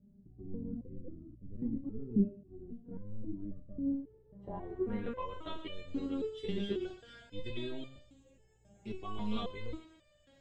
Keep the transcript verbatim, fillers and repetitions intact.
இந்த பவர் டாக்ல எந்த ஒரு சேஞ்சஸும் இல்லை. இதுலேயும் இது பண்ணணும் அப்படின்னு